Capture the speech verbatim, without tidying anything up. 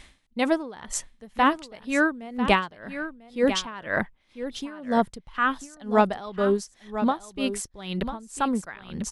Nevertheless, the fact Nevertheless, that here men gather, here, men here gather, chatter, here, here love to pass and rub elbows, and rub must elbows, be explained upon some grounds.